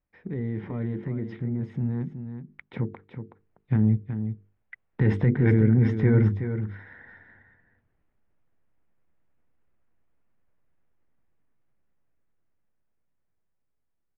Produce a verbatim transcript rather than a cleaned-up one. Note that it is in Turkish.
e, faaliyete geçirilmesine çok çok yani yani destek veriyorum, istiyorum. istiyorum.